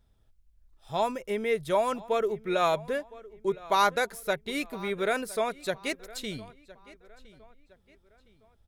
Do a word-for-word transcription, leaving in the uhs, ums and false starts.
हम एमेजॉन पर उपलब्ध उत्पादक सटीक विवरणसँ चकित छी।